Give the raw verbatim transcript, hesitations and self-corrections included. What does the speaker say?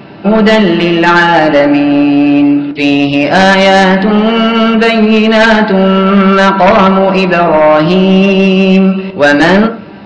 هدى للعالمين فيه آيات بينات مقام إبراهيم ومن